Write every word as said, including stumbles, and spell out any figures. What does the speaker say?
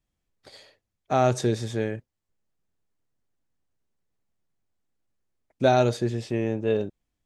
Ah, sí, sí, sí. Claro, sí, sí, sí.